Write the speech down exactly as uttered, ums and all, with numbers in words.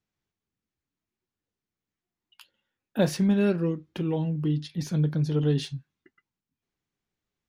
A similar route to Long Beach is under consideration.